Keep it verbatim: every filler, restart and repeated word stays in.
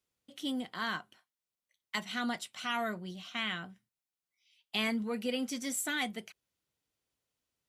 waking up of how much power we have, and we're getting to decide the